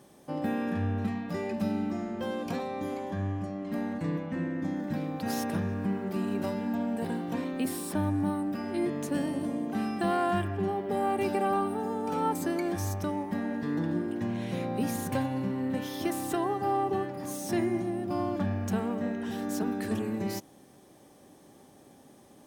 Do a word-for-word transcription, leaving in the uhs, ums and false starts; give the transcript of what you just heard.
Då skall vi vandra i samman ute där blommar i graset står. Vi skall ikke sova bort søv og natta som krus.